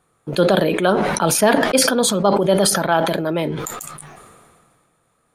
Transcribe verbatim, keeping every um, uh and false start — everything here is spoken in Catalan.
En tota regla, el cert és que no se'l va poder desterrar eternament.